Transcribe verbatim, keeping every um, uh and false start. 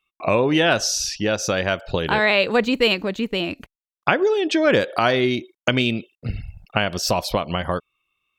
Oh, yes. Yes, I have played it. All right. What'd you think? What'd you think? I really enjoyed it. I I mean, I have a soft spot in my heart